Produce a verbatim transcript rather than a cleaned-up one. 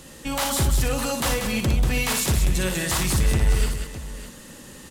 You want some sugar, baby, baby, she said.